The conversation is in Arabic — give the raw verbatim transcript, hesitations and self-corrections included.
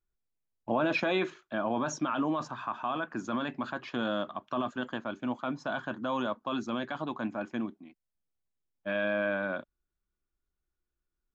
هو انا شايف هو بس معلومه صححها لك، الزمالك ما خدش ابطال افريقيا في ألفين وخمسة، اخر دوري ابطال الزمالك اخده كان في ألفين واثنين. آه